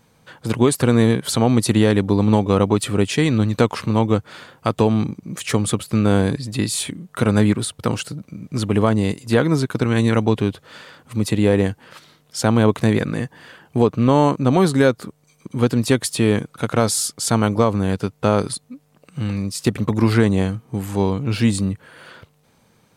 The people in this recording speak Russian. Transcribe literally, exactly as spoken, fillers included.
С другой стороны, в самом материале было много о работе врачей, но не так уж много о том, в чем, собственно, здесь коронавирус, потому что заболевания и диагнозы, которыми они работают в материале, самые обыкновенные. Вот. Но, на мой взгляд, в этом тексте как раз самое главное — это та степень погружения в жизнь